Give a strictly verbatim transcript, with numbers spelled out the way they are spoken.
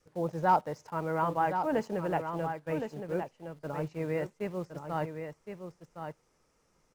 reporters out this time around by a coalition of election observation groups, the Nigeria Civil Society.